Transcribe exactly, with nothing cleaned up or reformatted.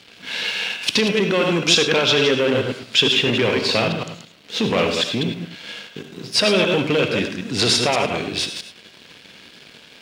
W tym tygodniu przekaże jeden przedsiębiorca, suwalski, całe komplety, zestawy